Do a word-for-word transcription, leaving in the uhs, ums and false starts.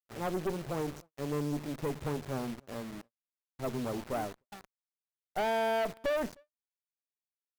and I'll be given points, and then you can take point turns and hug them while you crowd. Uh, first